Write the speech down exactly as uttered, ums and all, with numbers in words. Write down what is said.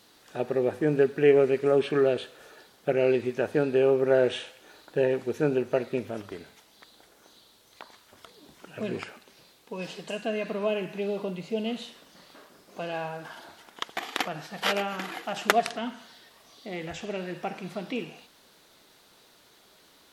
a aprobación del pliego de cláusulas para la licitación de obras de ejecución del parque infantil. Bueno, pues se trata de aprobar el pliego de condiciones para, para sacar a, a subasta eh, las obras del parque infantil.